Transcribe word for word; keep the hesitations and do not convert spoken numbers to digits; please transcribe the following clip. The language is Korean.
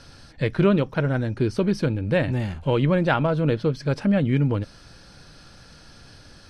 네, 그런 역할을 하는 그 서비스였는데 네. 어, 이번에 이제 아마존 웹 서비스가 참여한 이유는 뭐냐?